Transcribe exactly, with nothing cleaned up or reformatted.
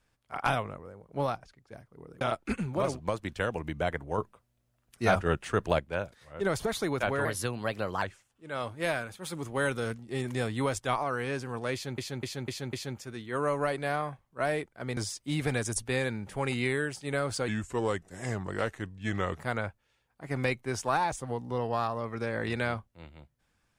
I don't know where they went. We'll ask exactly where they went. Uh, what it must be terrible to be back at work yeah. after a trip like that. Right? You know, especially with after where resume regular life. You know, yeah, especially with where the you know U S dollar is in relation to the euro right now, right? I mean, as even as it's been in twenty years, you know. So you feel like, damn, like I could, you know, kind of, I can make this last a little while over there, you know. Mm-hmm.